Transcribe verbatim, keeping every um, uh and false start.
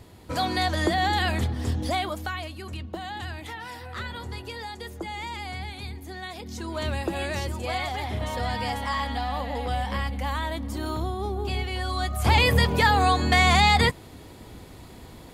Don't never learn. Play with fire, you get burned. I don't think you'll understand till I hit you where it hurts, yeah. So I guess I know what I gotta do. Give you a taste of your romance.